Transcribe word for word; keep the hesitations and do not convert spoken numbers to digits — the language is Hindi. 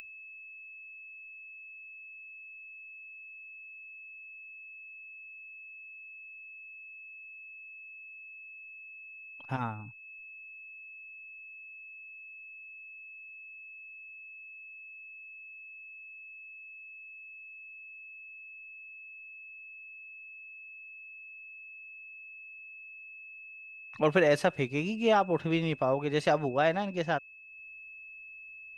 हाँ। और फिर ऐसा फेंकेगी कि आप उठ भी नहीं पाओगे, जैसे अब हुआ है ना इनके साथ।